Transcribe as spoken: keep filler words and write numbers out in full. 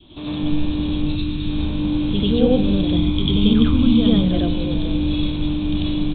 Ты ёбнутая или нихуя не работает?